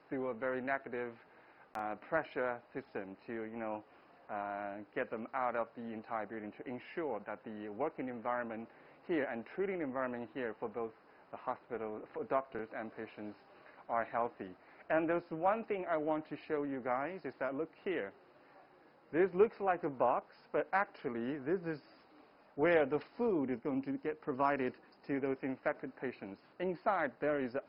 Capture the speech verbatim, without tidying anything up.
through a very negative uh, pressure system to, you know, uh, get them out of the entire building to ensure that the working environment here and treating environment here for both the hospital, for doctors and patients are healthy. And there's one thing I want to show you guys is that, look here. This looks like a box, but actually this is where the food is going to get provided to those infected patients. Inside there is an